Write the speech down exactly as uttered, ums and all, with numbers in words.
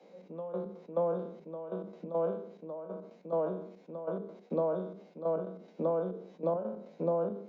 ноль ноль ноль ноль ноль ноль ноль ноль ноль ноль ноль ноль